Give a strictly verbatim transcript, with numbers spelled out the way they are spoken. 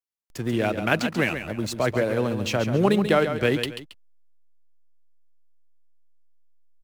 to the uh, the magic round that we spoke about earlier in the show. Morning Goat Beak.